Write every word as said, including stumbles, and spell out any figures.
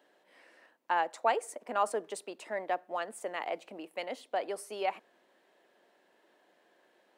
uh, twice. It can also just be turned up once and that edge can be finished, but you'll see a